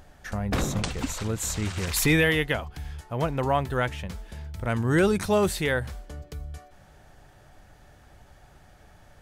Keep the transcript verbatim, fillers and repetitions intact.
trying to sink it. So let's see here. See, there you go. I went in the wrong direction, but I'm really close here.